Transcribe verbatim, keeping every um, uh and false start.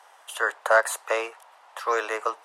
Is your tax paid through illegal